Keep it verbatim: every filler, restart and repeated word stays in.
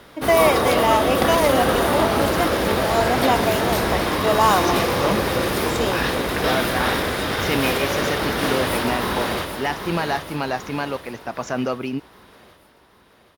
De, de la década de la que tú lo escuchas, Madonna es la reina del pop. Yo la amo. ¿Cierto? Sí. La verdad, se merece ese título de reina del pop. Lástima, lástima, lástima lo que le está pasando a Britney.